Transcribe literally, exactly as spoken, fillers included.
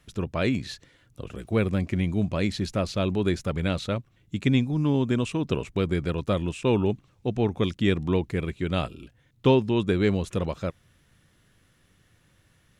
nuestro país nos recuerdan que ningún país está a salvo de esta amenaza y que ninguno de nosotros puede derrotarlo solo o por cualquier bloque regional. Todos debemos trabajar